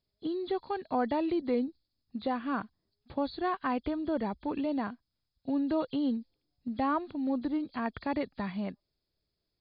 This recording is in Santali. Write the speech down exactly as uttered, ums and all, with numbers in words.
ᱤᱧ ᱡᱚᱠᱷᱚᱱ ᱚᱰᱟᱨ ᱞᱤᱫᱟᱹᱧ ᱡᱟᱦᱟᱸ ᱯᱷᱚᱥᱨᱟ ᱟᱭᱴᱮᱢ ᱫᱚ ᱨᱟᱹᱯᱩᱫ ᱞᱮᱱᱟ ᱩᱱᱫᱚ ᱤᱧ ᱰᱟᱢᱯ ᱢᱩᱫᱽᱨᱮᱧ ᱟᱴᱠᱟᱨᱮᱫ ᱛᱟᱦᱮᱸᱫ ᱾